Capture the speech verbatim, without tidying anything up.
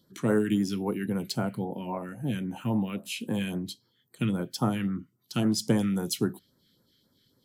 priorities of what you're going to tackle are and how much and kind of that time time span that's required.